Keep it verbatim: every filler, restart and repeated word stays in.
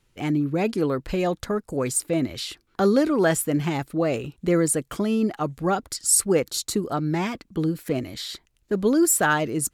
an irregular pale turquoise finish. A little less than halfway, there is a clean, abrupt switch to a matte blue finish. The blue side is